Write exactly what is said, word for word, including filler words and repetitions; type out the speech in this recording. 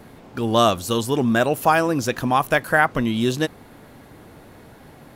gloves. Those little metal filings that come off that crap when you're using it.